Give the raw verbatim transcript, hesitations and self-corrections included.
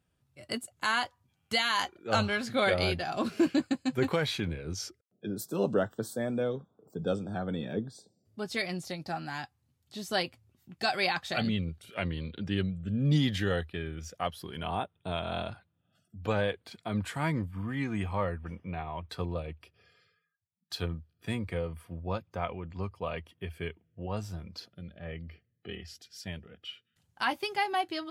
It's at dat oh, underscore Ado. The question is... Is it still a breakfast sando if it doesn't have any eggs? What's your instinct on that? Just like gut reaction. I mean, I mean, the, the knee jerk is absolutely not. Uh, but I'm trying really hard now to like, to think of what that would look like if it wasn't an egg-based sandwich. I think I might be able